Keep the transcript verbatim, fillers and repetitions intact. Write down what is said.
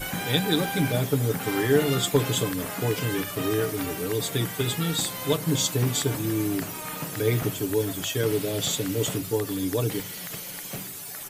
And looking back on your career, let's focus on the portion of your career in the real estate business. What mistakes have you made that you're willing to share with us? And most importantly, what have you